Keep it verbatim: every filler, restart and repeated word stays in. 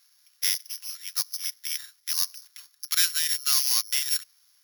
é induzida a cometer pelo adulto. O presidente da O A B